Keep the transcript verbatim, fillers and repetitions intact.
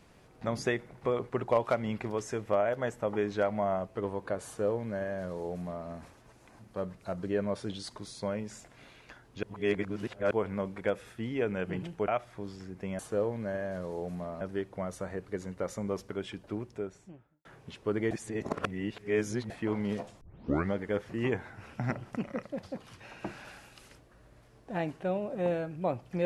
Não sei por, por qual caminho que você vai, mas talvez já uma provocação, né, ou uma para abrir as nossas discussões. Já a pornografia, né, vem de porafos e tem ação, né, ou uma a ver com essa representação das prostitutas. A gente poderia dizer que existe filme pornografia. Ah, então, é, bom,